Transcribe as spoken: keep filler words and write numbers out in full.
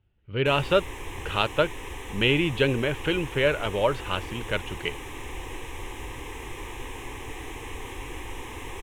وراثت، گھاتک، میری جنگ میں فلم فیئر ایوارڈز حاصل کر چکے۔